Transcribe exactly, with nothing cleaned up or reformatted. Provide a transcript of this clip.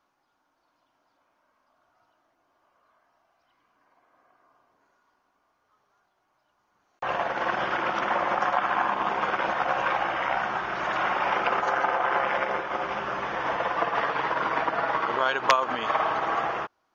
Right above me.